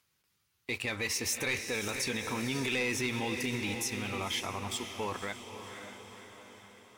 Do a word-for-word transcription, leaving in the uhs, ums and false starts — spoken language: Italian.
e che avesse strette relazioni con gli inglesi, molti indizi me lo lasciavano supporre.